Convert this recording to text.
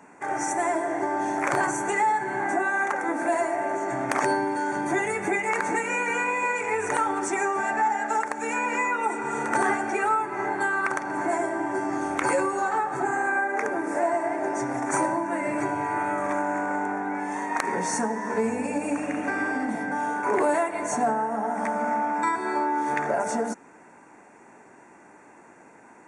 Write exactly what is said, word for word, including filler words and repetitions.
So mean when you talk about yourself.